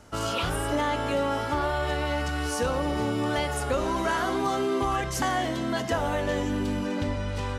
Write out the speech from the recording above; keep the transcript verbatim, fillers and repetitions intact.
Just like your heart. So let's go round one more time, my darling.